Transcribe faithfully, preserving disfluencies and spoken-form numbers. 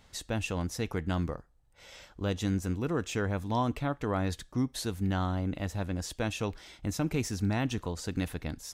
special and sacred number. Legends and literature have long characterized groups of nine as having a special, in some cases magical, significance.